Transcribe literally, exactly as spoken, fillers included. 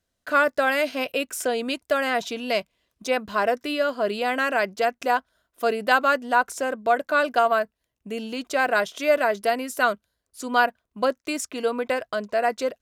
खाळ तळें हें एक सैमीक तळें आशिल्लें जें भारतीय हरियाणा राज्यांतल्या फरीदाबाद लागसार बडखाल गांवांत दिल्लीच्या राश्ट्रीय राजधानी सावन सुमार बत्तीस किलोमीटर अंतराचेर